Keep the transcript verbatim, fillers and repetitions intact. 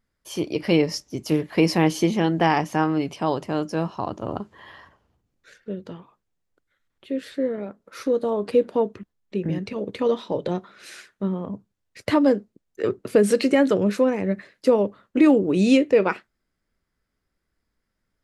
其也可以，就是可以算是新生代 assembly 里跳舞跳的最好的了。是的，就是说到 K-pop 里面嗯，跳舞跳的好的，嗯、他们呃粉丝之间怎么说来着？叫六五一，对吧？